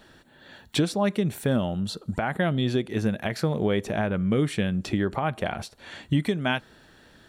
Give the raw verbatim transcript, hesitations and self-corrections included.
Just like in films, background music is an excellent way to add emotion to your podcast. You can match